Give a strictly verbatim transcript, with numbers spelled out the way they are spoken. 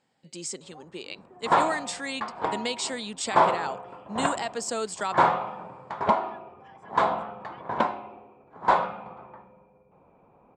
decent human being. If you're intrigued, then make sure you check it out. New episodes dropping.